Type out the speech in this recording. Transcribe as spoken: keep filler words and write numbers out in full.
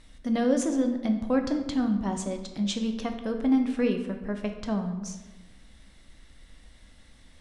The nose is an important tone passage and should be kept open and free for perfect tones.